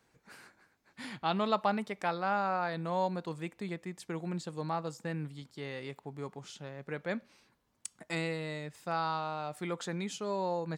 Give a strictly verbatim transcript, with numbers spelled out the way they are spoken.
Αν όλα πάνε και καλά, εννοώ με το δίκτυο, γιατί της προηγούμενης εβδομάδας δεν βγήκε η εκπομπή όπως έπρεπε, ε, θα φιλοξενήσω με